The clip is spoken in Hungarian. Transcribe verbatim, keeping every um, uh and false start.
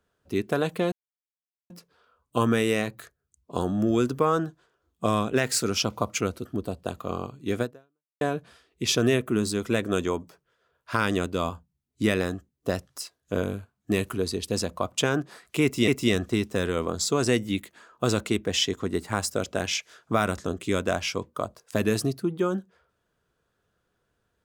tételeket, amelyek a múltban a legszorosabb kapcsolatot mutatták a jövedelmekkel, és a nélkülözők legnagyobb hányada jelentett ö, nélkülözést ezek kapcsán. Két ilyen, két ilyen tételről van szó. Az egyik az a képesség, hogy egy háztartás váratlan kiadásokat fedezni tudjon.